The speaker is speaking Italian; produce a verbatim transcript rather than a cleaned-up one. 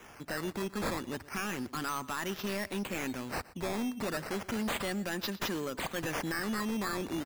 thirty-three percent with Prime on all body care and candles. Then get a fifteen stem bunch of tulips for just nine ninety-nine each.